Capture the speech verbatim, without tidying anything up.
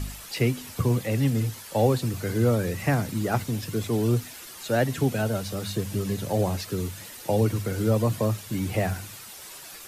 take på anime. Og som du kan høre her i aftenens episode, så er de to værter altså også blevet lidt overrasket. Og du kan høre hvorfor lige her.